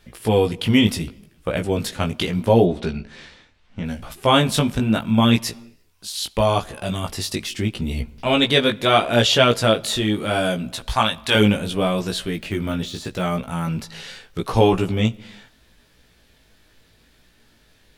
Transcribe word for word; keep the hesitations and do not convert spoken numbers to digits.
for the community, for everyone to kind of get involved and, you know, find something that might spark an artistic streak in you. I want to give a, a shout out to um, to Planet Donut as well this week, who managed to sit down and record with me.